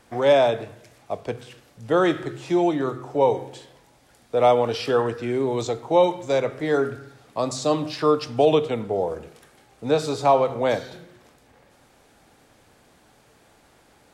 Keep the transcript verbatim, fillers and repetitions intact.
read a pe- very peculiar quote that I want to share with you. It was a quote that appeared on some church bulletin board. And this is how it went.